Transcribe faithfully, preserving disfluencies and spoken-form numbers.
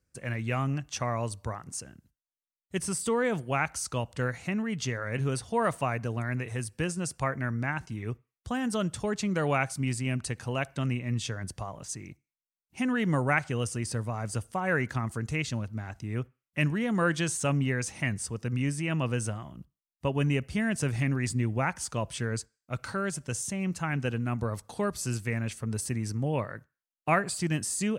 and a young Charles Bronson. It's the story of wax sculptor Henry Jared, who is horrified to learn that his business partner Matthew plans on torching their wax museum to collect on the insurance policy. Henry miraculously survives a fiery confrontation with Matthew and reemerges some years hence with a museum of his own. But when the appearance of Henry's new wax sculptures occurs at the same time that a number of corpses vanish from the city's morgue, art student Sue